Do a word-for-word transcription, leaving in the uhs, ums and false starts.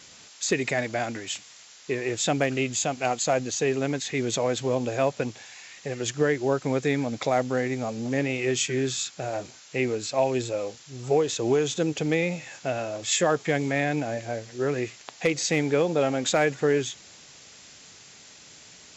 city-county boundaries. If somebody needed something outside the city limits, he was always willing to help, and, and it was great working with him on collaborating on many issues. Uh, he was always a voice of wisdom to me, a sharp young man. I, I really hate to see him go, but I'm excited for his